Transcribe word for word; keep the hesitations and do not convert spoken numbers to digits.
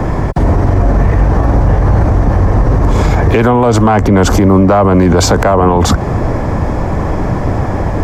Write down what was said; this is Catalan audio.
Eren les màquines que inundaven i dessecaven els